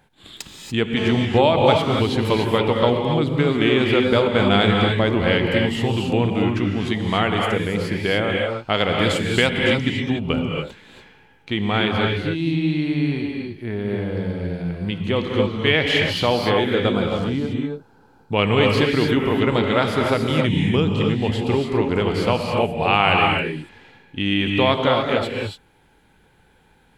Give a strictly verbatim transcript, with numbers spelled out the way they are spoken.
Ia pedir um Bob, mas como você falou que vai tocar algumas, beleza. Belo Benari, que é o pai do reggae. Tem o som do Bono do YouTube com o Zig Marley também, se der. Agradeço. Beto de Imbituba. Quem mais aqui? É... Miguel do Campeche, salve a Ilha da Magia. Boa noite, sempre ouvi o programa graças a minha irmã que me mostrou o programa. Salve Bob Marley. E toca...